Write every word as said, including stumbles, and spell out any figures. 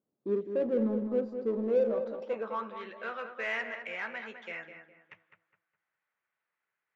Il fait de nombreuses tournées dans toutes les grandes villes européennes et américaines.